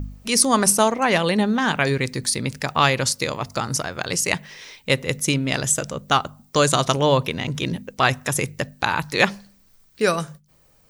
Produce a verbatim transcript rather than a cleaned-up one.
Suomessa on rajallinen määrä yrityksiä, mitkä aidosti ovat kansainvälisiä. Et, et siinä mielessä tota, toisaalta looginenkin paikka sitten päätyä. Joo.